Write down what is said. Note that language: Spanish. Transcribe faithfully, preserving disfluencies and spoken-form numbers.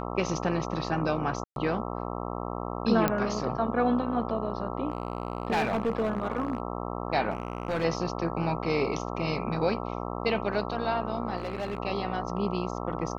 que se están estresando aún más que yo. Y claro, yo paso. Te están preguntando todos a ti. Claro. A ti todo el marrón. Claro, por eso estoy como que es que me voy. Pero por otro lado, me alegra de que haya más guiris, porque es